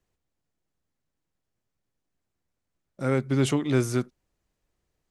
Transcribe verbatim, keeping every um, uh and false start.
Evet, bir de çok lezzetli.